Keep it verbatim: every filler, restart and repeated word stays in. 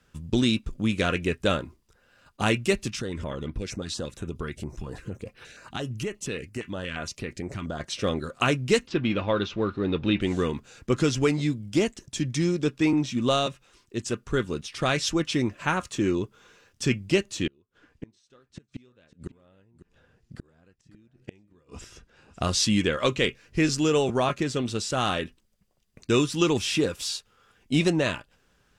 bleep, we got to get done. I get to train hard and push myself to the breaking point. Okay. I get to get my ass kicked and come back stronger. I get to be the hardest worker in the bleeping room, because when you get to do the things you love, it's a privilege. Try switching have to to get to and start to feel that grind, gratitude, and growth. I'll see you there. Okay, his little rockisms aside, those little shifts, even that,